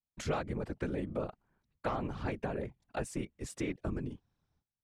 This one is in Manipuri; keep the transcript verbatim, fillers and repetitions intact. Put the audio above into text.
ꯗ꯭ꯔꯥꯒꯤ ꯃꯊꯛꯇ ꯂꯩꯕ ꯀꯥꯡ ꯍꯥꯏꯇꯥꯔꯦ ꯑꯁꯤ ꯁ꯭ꯇꯦꯠ ꯑꯃꯅꯤ꯫